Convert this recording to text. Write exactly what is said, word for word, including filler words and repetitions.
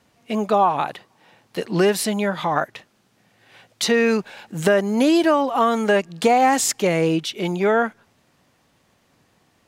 in God that lives in your heart to the needle on the gas gauge in your